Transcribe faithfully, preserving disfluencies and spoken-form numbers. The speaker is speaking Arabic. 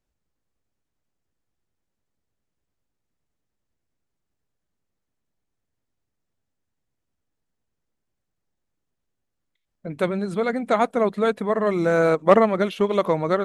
انت بالنسبه لك، انت حتى لو طلعت بره ال... بره مجال شغلك او مجال